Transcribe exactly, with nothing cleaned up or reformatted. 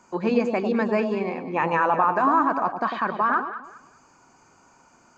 وهي سليمه زي يعني على بعضها هتقطعها اربعه